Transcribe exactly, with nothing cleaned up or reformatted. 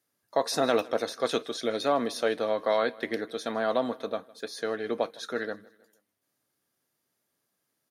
Kaks nädalat pärast kasutusloa saamist sai ta aga ettekirjutuse maja lammutada, sest see oli lubatust kõrgem.